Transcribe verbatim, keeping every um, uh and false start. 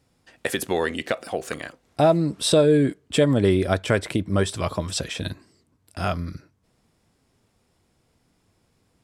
If it's boring, you cut the whole thing out. Um, so generally, I try to keep most of our conversation in. Um,